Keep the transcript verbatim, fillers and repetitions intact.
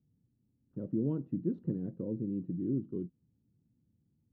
Now, if you want to disconnect, all you need to do is go